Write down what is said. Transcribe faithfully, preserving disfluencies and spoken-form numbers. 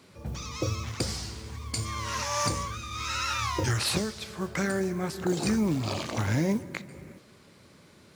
Your search for Perry must resume, Frank.